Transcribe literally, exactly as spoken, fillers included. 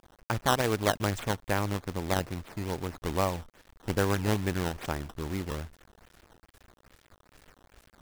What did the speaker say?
I thought I would let myself down over the ledge and see what was below, for there were no mineral signs where we were.